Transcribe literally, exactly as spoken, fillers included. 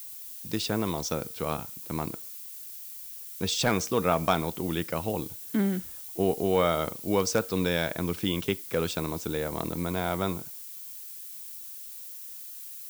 det känner man så, tror jag, när man när känslor drabbar en åt olika håll. Mm. Och, och oavsett om det är endorfinkickar, då känner man sig levande. Men även